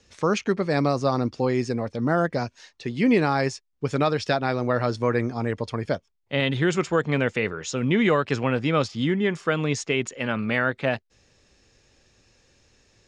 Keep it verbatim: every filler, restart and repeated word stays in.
first group of Amazon employees in North America to unionize, with another Staten Island warehouse voting on April twenty-fifth. And here's what's working in their favor. So New York is one of the most union-friendly states in America.